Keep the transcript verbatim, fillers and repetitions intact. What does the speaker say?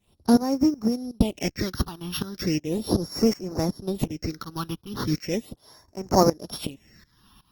A rising greenback attracts financial traders who seek investments between commodity futures and foreign exchange.